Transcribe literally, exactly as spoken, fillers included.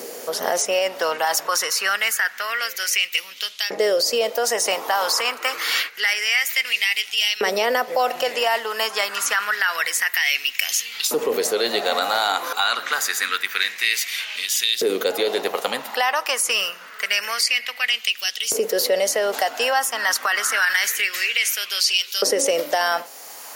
Haciendo las posesiones a todos los docentes, un total de doscientos sesenta docentes. La idea es terminar el día de mañana porque el día lunes ya iniciamos labores académicas. ¿Estos profesores llegarán a, a dar clases en los diferentes eh, sedes educativas del departamento? Claro que sí. Tenemos ciento cuarenta y cuatro instituciones educativas en las cuales se van a distribuir estos doscientos sesenta